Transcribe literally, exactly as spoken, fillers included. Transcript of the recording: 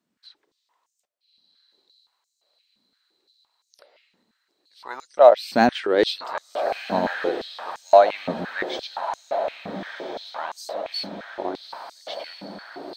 If we look at our saturation temperature on the volume of the mixture, for instance, volume of the mixture,